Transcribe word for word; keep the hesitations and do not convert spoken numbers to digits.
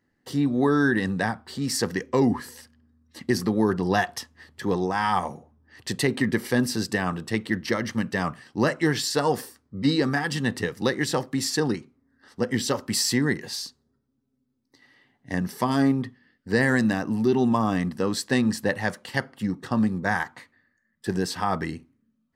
Key word in that piece of the oath is the word let, to allow, to take your defenses down, to take your judgment down. Let yourself be imaginative. Let yourself be silly. Let yourself be serious. And find there in that little mind those things that have kept you coming back to this hobby